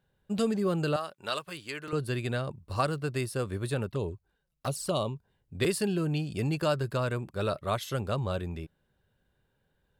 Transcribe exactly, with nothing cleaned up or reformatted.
పంతొమ్మిది వందల నలభై ఏడులో జరిగిన భారతదేశ విభజనతో అస్సాం దేశంలోని ఎన్నికాధికారం గల రాష్ట్రంగా మారింది.